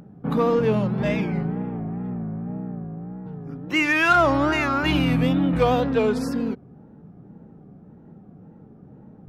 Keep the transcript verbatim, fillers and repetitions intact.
call your name. The only living God does.